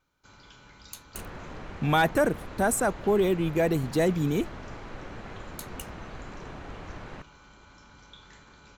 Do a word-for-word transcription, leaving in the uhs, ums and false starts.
Matar ta sa koriyar riga da hijabi ne?